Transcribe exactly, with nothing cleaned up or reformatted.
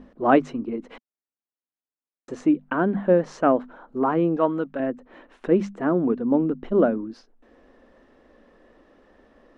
lighting it, to see Anne herself lying on the bed, face downward among the pillows.